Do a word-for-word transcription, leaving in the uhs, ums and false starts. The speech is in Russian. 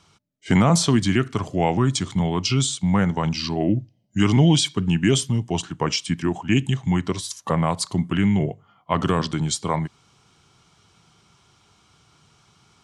Финансовый директор Huawei Technologies Мэн Ванчжоу вернулась в Поднебесную после почти трехлетних мытарств в канадском плену, а граждане страны